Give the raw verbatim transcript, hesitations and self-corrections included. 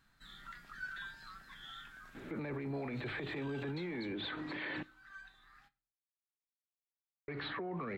Every morning to fit in with the news. Extraordinary.